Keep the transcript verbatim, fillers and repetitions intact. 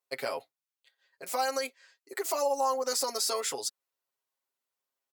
Echo. And finally, you can follow along with us on the socials.